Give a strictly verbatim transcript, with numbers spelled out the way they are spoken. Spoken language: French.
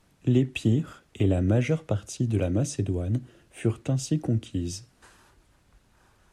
L'Épire et la majeure partie de la Macédoine furent ainsi conquises.